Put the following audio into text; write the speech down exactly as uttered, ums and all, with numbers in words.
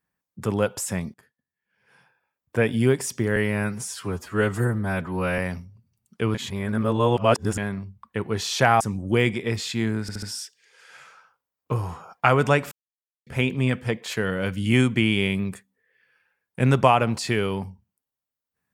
the lip sync that you experienced with River Medway. It was she in the middle of a It was shout some wig issues. Oh, I would like paint me a picture of you being in the bottom two